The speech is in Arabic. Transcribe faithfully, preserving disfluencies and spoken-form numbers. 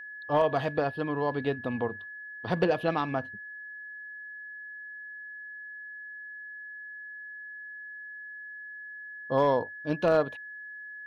اه، بحب افلام الرعب جدا برضو. بحب الافلام عامه. اه، انت